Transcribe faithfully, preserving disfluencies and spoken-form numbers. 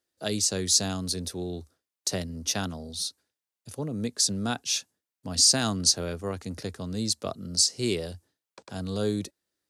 A S O sounds into all ten channels. If I want to mix and match my sounds, however, I can click on these buttons here and load